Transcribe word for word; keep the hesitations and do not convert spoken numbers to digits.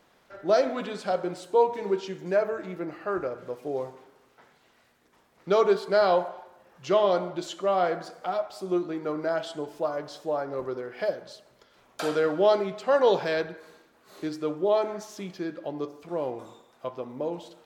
Languages have been spoken which you've never even heard of before. Notice now, John describes absolutely no national flags flying over their heads. For their one eternal head is the one seated on the throne of the Most